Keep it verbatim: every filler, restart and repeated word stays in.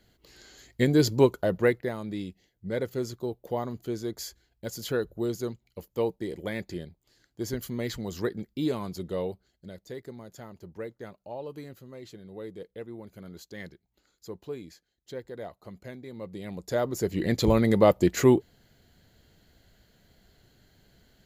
In this book, I break down the metaphysical, quantum physics, esoteric wisdom of Thoth the Atlantean. This information was written eons ago, and I've taken my time to break down all of the information in a way that everyone can understand it. So please, check it out. Compendium of the Emerald Tablets if you're into learning about the true